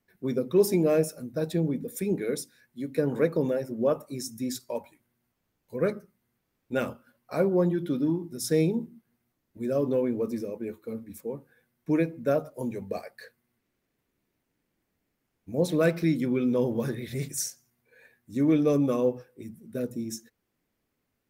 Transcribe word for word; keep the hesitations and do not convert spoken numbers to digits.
With the closing eyes and touching with the fingers, you can recognize what is this object, correct? Now, I want you to do the same without knowing what is the object before. Put it that on your back. Most likely you will know what it is. You will not know if that is